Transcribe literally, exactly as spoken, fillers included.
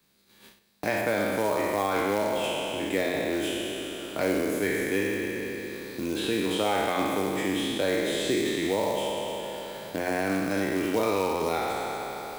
F M forty-five watts, again it was over fifty, and the single sideband function states sixty watts, um, and it was well over that.